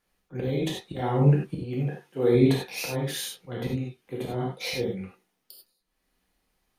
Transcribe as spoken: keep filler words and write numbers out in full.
Gwneud iawn un dweud llais wedi gyda llyn.